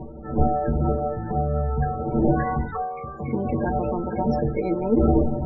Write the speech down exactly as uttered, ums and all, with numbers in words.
Ini kita akan tambahkan seperti ini.